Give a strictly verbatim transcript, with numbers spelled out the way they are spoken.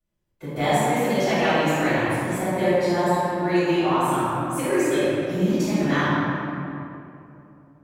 The best reason to check out these brands is that they're just really awesome. Seriously, you need to check them out.